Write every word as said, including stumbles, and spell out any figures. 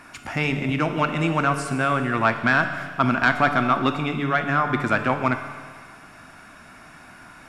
pain, and you don't want anyone else to know, and you're like, Matt, I'm going to act like I'm not looking at you right now because I don't want to